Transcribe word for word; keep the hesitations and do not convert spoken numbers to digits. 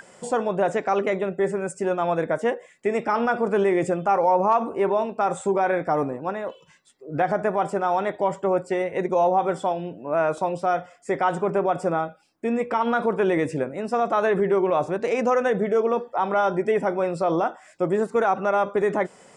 সমস্যার মধ্যে আছে। কালকে একজন পেশেন্ট এসেছিলেন আমাদের কাছে, তিনি কান্না করতে লেগেছেন তার অভাব এবং তার সুগারের কারণে, মানে দেখাতে পারছে না, অনেক কষ্ট হচ্ছে, এদিকে অভাবের সংসার, সে কাজ করতে পারছে না, তিনি কান্না করতে লেগেছিলেন। ইনশাআল্লাহ তাদের ভিডিওগুলো আসবে। তো এই ধরনের ভিডিওগুলো আমরা দিতেই থাকবো ইনশাআল্লাহ। তো বিশেষ করে আপনারা পেতে থাক